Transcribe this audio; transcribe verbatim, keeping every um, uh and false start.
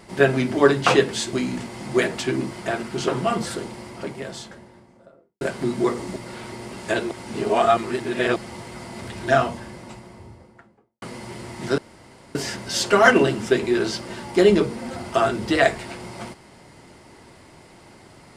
Then we boarded ships. We went to, and it was a month, I guess, uh, that we were, and you know, I'm now. The, the startling thing is getting a, on deck.